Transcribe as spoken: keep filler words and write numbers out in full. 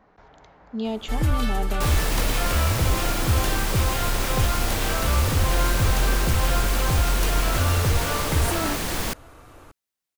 Ни о чем не надо.